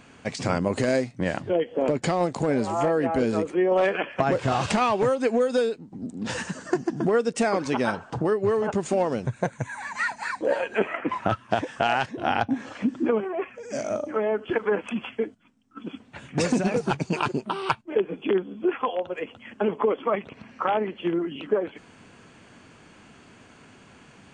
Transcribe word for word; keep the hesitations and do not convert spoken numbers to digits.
next time, okay? Yeah. Thanks, but Colin Quinn is All very right, busy. I'll see you later. Bye, Colin. Colin, where are the where are the where are the towns again? Where where are we performing? New Hampshire, Massachusetts. What's that? Massachusetts, Albany, and of course, Mike Cronin. You you guys.